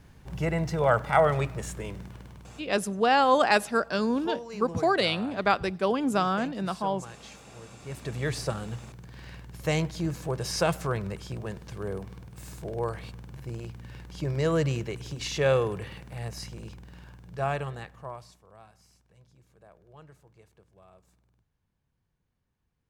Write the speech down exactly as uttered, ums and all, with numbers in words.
get into our power and weakness theme. As well as her own Holy reporting God, about the goings-on in the halls. Thank you so much for the gift of your son. Thank you for the suffering that he went through, for the humility that he showed as he died on that cross for us. Thank you for that wonderful gift of love.